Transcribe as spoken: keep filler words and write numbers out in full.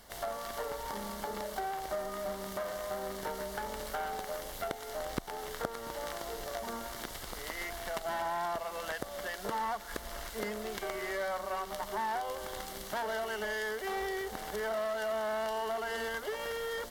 letzte Nacht in ihrem Haus.